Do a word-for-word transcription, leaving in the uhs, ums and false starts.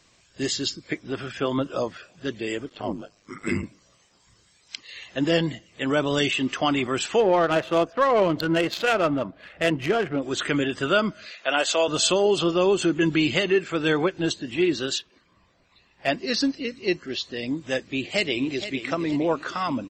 This is the, the fulfillment of the Day of Atonement. And then in Revelation twenty verse four, and I saw thrones, and they sat on them, and judgment was committed to them. And I saw the souls of those who had been beheaded for their witness to Jesus. And isn't it interesting that beheading is becoming more common